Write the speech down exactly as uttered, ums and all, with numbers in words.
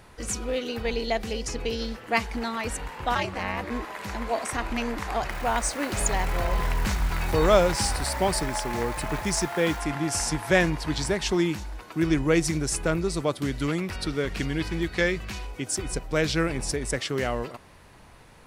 It's really, really lovely to be recognised by them and what's happening at grassroots level. For us to sponsor this award, to participate in this event, which is actually really raising the standards of what we're doing to the community in the U K, it's, it's a pleasure. It's, it's actually our